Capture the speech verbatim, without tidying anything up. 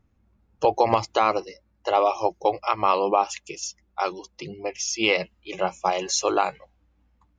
Poco más tarde trabajó con Amado Vázquez, Agustín Mercier y Rafael Solano.